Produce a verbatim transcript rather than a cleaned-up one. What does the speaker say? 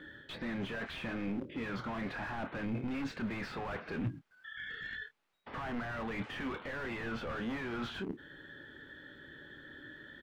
the injection is going to happen needs to be selected. Primarily two areas are used.